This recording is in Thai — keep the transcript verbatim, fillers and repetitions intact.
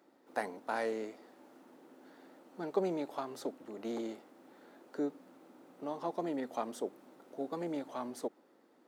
แต่งไปมันก็ไม่มีความสุขอยู่ดีคือน้องเขาก็ไม่มีความสุขครูก็ไม่มีความสุข